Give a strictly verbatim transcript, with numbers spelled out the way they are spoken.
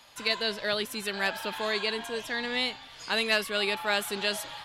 to get those early season reps before we get into the tournament. I think that was really good for us, and just